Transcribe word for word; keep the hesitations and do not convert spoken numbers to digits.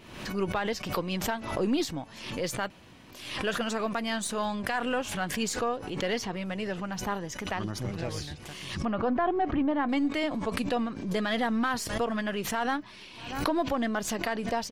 grupales que comienzan hoy mismo. Esta Los que nos acompañan son Carlos, Francisco y Teresa. Bienvenidos, buenas tardes. ¿Qué tal? Buenas tardes. Hola, buenas tardes. Bueno, contarme primeramente, un poquito de manera más pormenorizada, cómo pone en marcha Cáritas